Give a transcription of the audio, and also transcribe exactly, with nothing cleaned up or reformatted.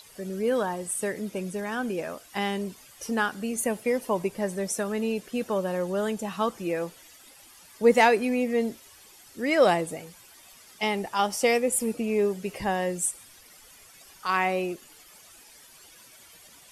and realize certain things around you, and to not be so fearful, because there's so many people that are willing to help you without you even realizing. And I'll share this with you because I